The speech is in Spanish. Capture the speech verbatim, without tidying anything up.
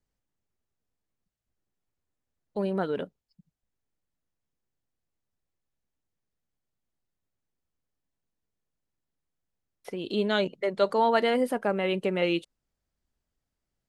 Un inmaduro. Sí, y no, intentó como varias veces sacarme a bien que me ha dicho.